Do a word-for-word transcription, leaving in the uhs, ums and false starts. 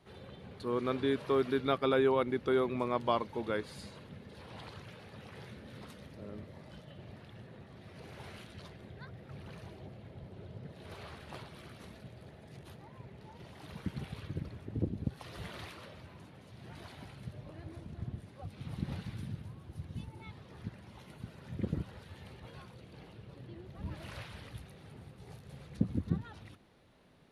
So nandito, hindi na kalayuan dito yung mga barko guys. Ayan.